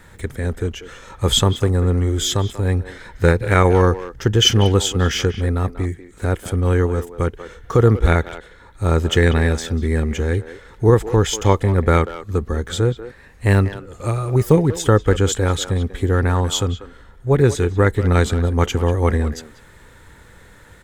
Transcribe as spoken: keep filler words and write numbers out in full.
advantage of something in the news, something that our traditional listenership may not be that familiar with, but could impact uh, the J N I S and B M J. We're, of course, talking about the Brexit, and uh, we thought we'd start by just asking Peter and Alison, what is it, recognizing that much of our audience